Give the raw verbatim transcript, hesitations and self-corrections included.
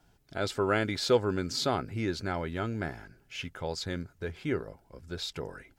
As for Randy Silverman's son, he is now a young man. She calls him the hero of this story.